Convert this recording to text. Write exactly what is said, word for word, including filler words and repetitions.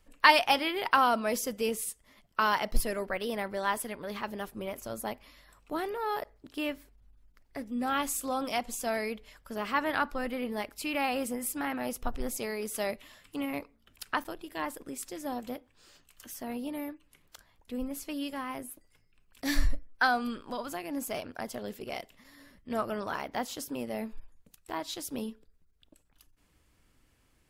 I edited uh, most of this uh, episode already, and I realized I didn't really have enough minutes, so I was like, why not give a nice long episode, because I haven't uploaded in like two days, and this is my most popular series, so, you know, I thought you guys at least deserved it, so, you know, doing this for you guys. um, what was I going to say? I totally forget. Not going to lie. That's just me, though. That's just me.